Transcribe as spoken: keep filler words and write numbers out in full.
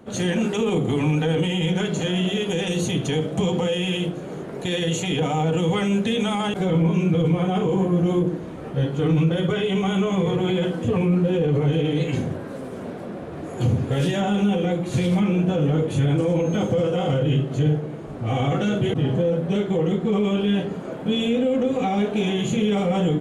చెండు గుండె మీద చెయ్యి వేసి చెప్పుపై కేసీఆర్ వంటి నాయక ముందు మన ఊరు ఎట్లుండే బై మనూరు ఎట్లుండే బై కళ్యాణ లక్ష్మి మంట లక్ష నూట పదారిచ్చే ఆడబిడ్డ పెద్ద కొడుకోలే వీరుడు ఆ కేసీఆర్